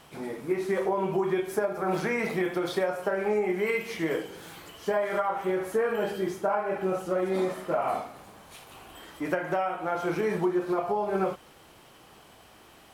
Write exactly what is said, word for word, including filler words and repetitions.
Если он будет центром жизни, то все остальные вещи, вся иерархия ценностей станет на свои места. И тогда наша жизнь будет наполнена